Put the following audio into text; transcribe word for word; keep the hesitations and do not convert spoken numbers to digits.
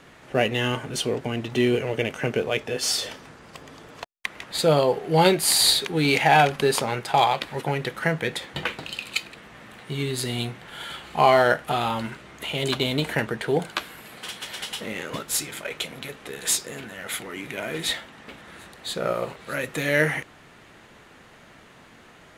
right now. This is what we're going to do, and we're going to crimp it like this. So once we have this on top, we're going to crimp it using our um, handy dandy crimper tool. And let's see if I can get this in there for you guys. So right there.